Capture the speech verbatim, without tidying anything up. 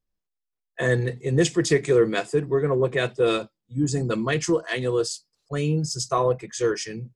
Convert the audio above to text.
And in this particular method, we're going to look at the using the mitral annulus plain systolic exertion